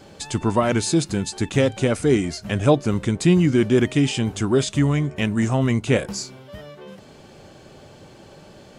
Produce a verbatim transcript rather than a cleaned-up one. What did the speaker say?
to provide assistance to cat cafes and help them continue their dedication to rescuing and rehoming cats.